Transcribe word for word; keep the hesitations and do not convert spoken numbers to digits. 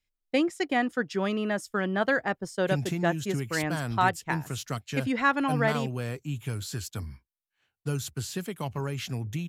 Thanks again for joining us for another episode of the Gutsiest Brands podcast. If you haven't already, malware ecosystem. Those specific operational details